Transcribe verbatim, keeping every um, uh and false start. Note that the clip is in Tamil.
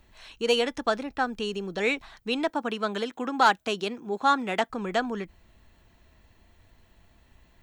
இதையடுத்து பதினெட்டாம் தேதி முதல் விண்ணப்ப படிவங்களில் குடும்ப அட்டை எண், முகாம் நடக்கும் இடம் உள்ளிட்ட